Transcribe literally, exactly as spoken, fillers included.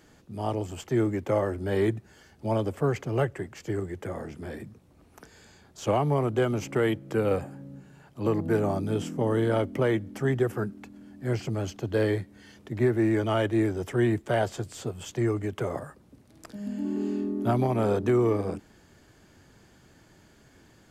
models of steel guitars made, one of the first electric steel guitars made. So I'm going to demonstrate uh, a little bit on this for you. I've played three different instruments today to give you an idea of the three facets of steel guitar. And I'm going to do a